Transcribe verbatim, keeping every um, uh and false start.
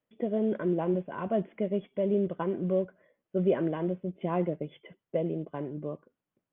Richterin am Landesarbeitsgericht Berlin-Brandenburg sowie am Landessozialgericht Berlin-Brandenburg.